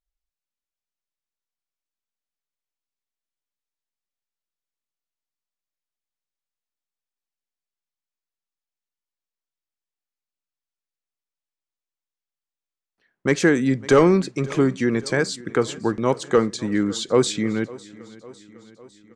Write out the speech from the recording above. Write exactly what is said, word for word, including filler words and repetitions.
Make sure you don't include unit tests because we're not going to use O C unit.